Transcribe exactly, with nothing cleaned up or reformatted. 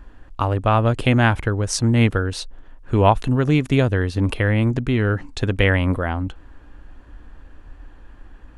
Ali Baba came after with some neighbors, who often relieved the others in carrying the bier to the burying ground.